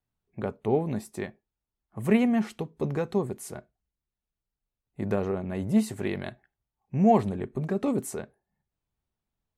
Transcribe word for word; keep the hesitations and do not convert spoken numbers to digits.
готовности, время, чтобы подготовиться. И даже найдись время, можно ли подготовиться?